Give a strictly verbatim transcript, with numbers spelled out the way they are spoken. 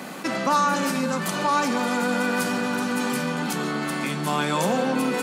By the fire in my own